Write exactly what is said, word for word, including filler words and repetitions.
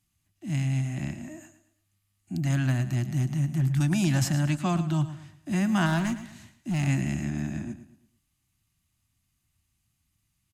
eh, del, de, de, de, del duemila, se non ricordo eh, male, eh,